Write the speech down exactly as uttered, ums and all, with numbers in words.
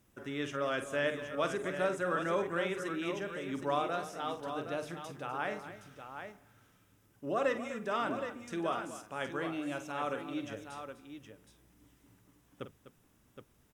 The Israelites said, was it because there were no graves in Egypt that you brought us out to the desert to die? What have you done to us by bringing us out of Egypt?